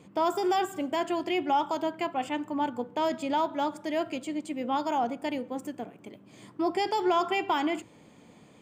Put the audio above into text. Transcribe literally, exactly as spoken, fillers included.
तहसीलदार Snigdha Chaudhary, block अध्यक्ष प्रशांत कुमार गुप्ता और जिला और ब्लॉक स्तरीय किछि किछि विभाग अधिकारी उपस्थित रही। मुख्यतः ब्लॉक रे पानी